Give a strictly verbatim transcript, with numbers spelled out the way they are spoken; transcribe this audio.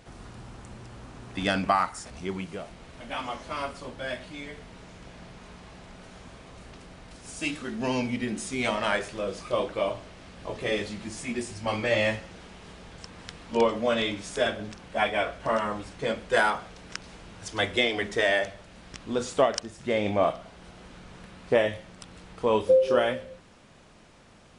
the unboxing. Here we go. I got my console back here. Secret room you didn't see on Ice Loves Coco. Okay, as you can see, this is my man, Lord one eighty-seven. Guy got a perm, he's pimped out. That's my gamer tag. Let's start this game up. Okay, close the tray.